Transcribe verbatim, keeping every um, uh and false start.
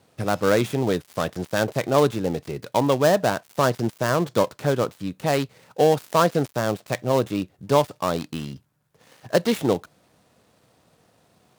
Collaboration with Sight and Sound Technology Limited on the web at sight and sound dot co dot U K or sight and sound technology dot I E. Additional